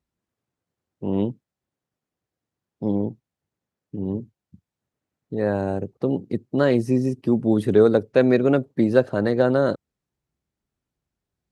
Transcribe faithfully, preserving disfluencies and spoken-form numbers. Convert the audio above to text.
हम्म। हम्म। हम्म। यार तुम इतना इजी इजी क्यों पूछ रहे हो? लगता है मेरे को ना पिज्जा खाने का ना